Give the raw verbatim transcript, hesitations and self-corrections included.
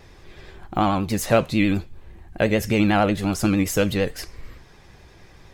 um, just helped you, I guess, gain knowledge on some of these subjects?